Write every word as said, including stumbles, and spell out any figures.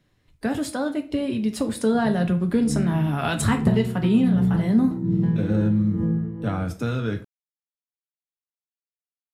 Gør du stadigvæk det i de to steder, eller er du begyndt sådan at, at trække dig lidt fra det ene eller fra det andet? Øhm, jeg er stadigvæk